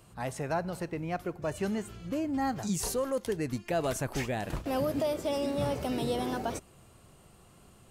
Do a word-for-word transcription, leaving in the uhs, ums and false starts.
A esa edad no se tenía preocupaciones de nada y solo te dedicabas a jugar. Me gusta ese niño que me lleven a pasear.